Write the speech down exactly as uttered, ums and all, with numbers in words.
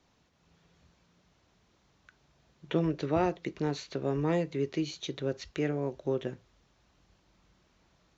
дом два от пятнадцатого мая две тысячи двадцать первого года